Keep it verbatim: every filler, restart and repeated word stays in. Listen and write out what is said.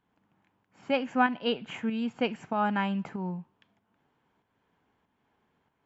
six one eight three six four nine two